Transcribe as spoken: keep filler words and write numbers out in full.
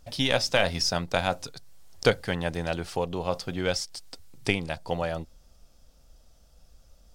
Ki ezt elhiszem, tehát tök könnyedén előfordulhat, hogy ő ezt tényleg komolyan